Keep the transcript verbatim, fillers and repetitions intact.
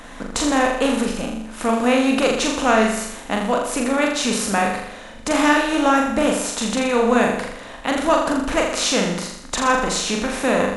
to know everything from where you get your clothes and what cigarettes you smoke to how you like best to do your work and what complexioned typist you prefer.